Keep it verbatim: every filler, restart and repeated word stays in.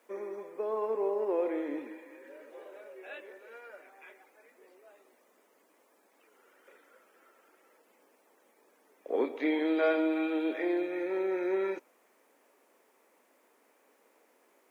ضرري قتل الإنسان